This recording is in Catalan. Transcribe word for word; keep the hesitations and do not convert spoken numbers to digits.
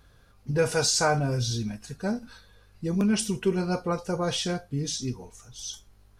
De façana simètrica i amb una estructura de planta baixa, pis i golfes.